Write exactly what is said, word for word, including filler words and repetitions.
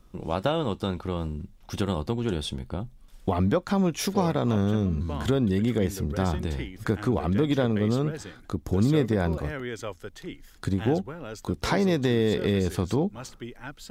와닿은 어떤 그런 구절은 어떤 구절이었습니까? 완벽함을 추구하라는 그런 얘기가 있습니다. 네. 그러니까 그 완벽이라는 거는 그 본인에 대한 것, 그리고 그 타인에 대해서도